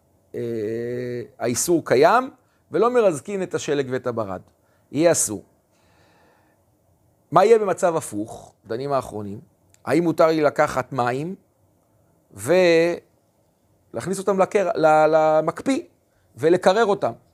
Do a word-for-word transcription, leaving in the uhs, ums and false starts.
האיסור קיים, ולא מרזקין את השלג ואת הברד. יהיה אסור. מה יהיה במצב הפוך, דנים האחרונים? האם מותר לי לקחת מים ולהכניס אותם לקר... למקפיא ולקרר אותם?